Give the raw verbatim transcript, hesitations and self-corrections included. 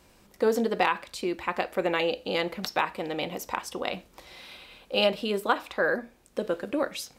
goes into the back to pack up for the night and comes back and the man has passed away. And he has left her the Book of Doors.